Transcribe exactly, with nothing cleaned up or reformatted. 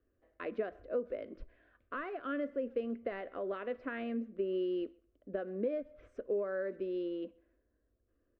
I just opened. I honestly think that a lot of times the the myths or the